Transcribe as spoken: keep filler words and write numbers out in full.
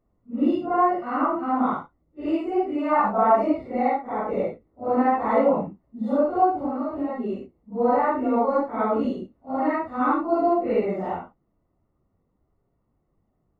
ᱢᱤᱫᱵᱟᱨ ᱟᱢ ᱟᱢᱟᱜ ᱯᱮᱪᱮᱠ ᱨᱮᱭᱟᱜ ᱵᱟᱡᱮᱴ ᱠᱨᱮᱠ ᱠᱟᱛᱮ ᱚᱱᱟ ᱛᱟᱭᱚᱢ ᱡᱚᱛᱚ ᱛᱷᱚᱱᱚᱛ ᱞᱟᱹᱜᱤᱫ ᱵᱚᱨᱟᱫ ᱞᱚᱜᱚᱫ ᱠᱟᱹᱣᱰᱤ ᱚᱱᱟ ᱠᱷᱟᱢ ᱠᱚᱫᱚ ᱯᱮᱨᱮᱡᱟ।